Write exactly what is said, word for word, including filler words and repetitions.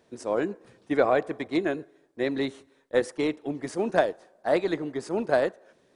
sollen, die wir heute beginnen, nämlich es geht um Gesundheit, eigentlich um Gesundheit.